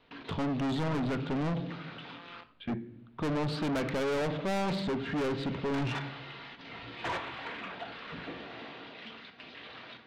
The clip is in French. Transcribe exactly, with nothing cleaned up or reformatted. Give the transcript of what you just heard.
trente-deux ans exactement. J'ai commencé ma carrière en France, et puis elle s'est prolongée.